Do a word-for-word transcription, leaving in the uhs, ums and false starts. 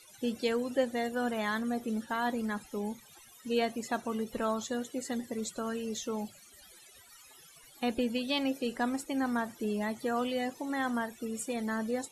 δικαιούνται δε δωρεάν με την χάριν αυτού, δια της απολυτρώσεως της εν Χριστώ Ιησού. Επειδή γεννηθήκαμε στην αμαρτία και όλοι έχουμε αμαρτήσει ενάντια